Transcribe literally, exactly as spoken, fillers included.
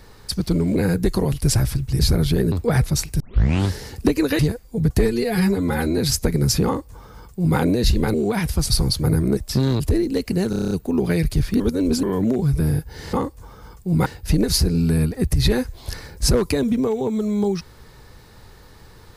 اثبت انه ديكرو تسعة في البلاش راجعين واحد فاصلة تسعة لكن غير وبالتالي احنا ما عندناش ستاغناسيون وما عندناش مع واحد فاصلة سونس معناها بالتالي لكن هذا كله غير كافي بعدين مازال نعموه هذا ومع في نفس الاتجاه سواء كان بما هو من موجود